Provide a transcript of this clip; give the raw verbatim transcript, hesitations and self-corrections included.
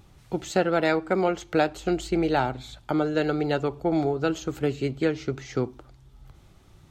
Observareu que molts plats són similars, amb el denominador comú del sofregit i el xup-xup.